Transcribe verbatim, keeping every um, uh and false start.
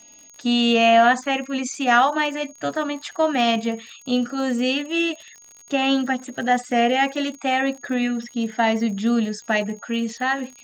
que é uma série policial, mas é totalmente de comédia. Inclusive, quem participa da série é aquele Terry Crews, que faz o Julius, pai do Chris, sabe?